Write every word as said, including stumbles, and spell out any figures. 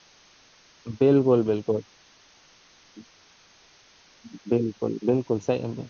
बिल्कुल, बिल्कुल। बिल्कुल, बिल्कुल सही